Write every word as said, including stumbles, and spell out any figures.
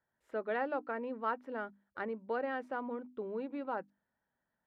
सगळ्या लोकांनी वाचलां आनी बरें आसा म्हूण तूंवूय बी वाच.